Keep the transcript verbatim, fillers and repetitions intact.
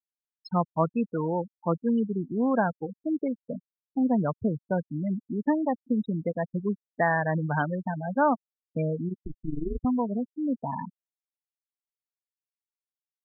저 버디도 버중이들이 우울하고 힘들 때 항상 옆에 있어주는 우상 같은 존재가 되고 싶다라는 마음을 담아서 네, 이 곡을 선곡을 했습니다.